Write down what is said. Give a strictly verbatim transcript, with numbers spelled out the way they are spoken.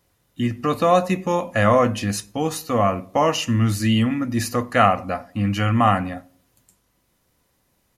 Il prototipo è oggi esposto al Porsche Museum di Stoccarda, in Germania.